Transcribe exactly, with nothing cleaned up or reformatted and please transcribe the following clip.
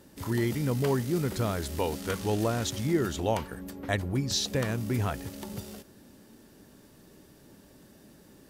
creating a more unitized boat that will last years longer, and we stand behind it.